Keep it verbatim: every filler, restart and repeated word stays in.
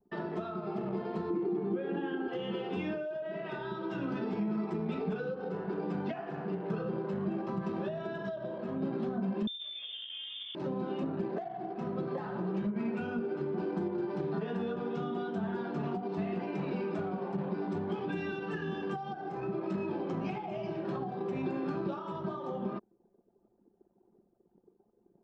Well, I'm letting you down with you because, just because, well, down to be blue. They're never gonna lie, don't say it all. We'll be a little love, yeah, don't be a little love.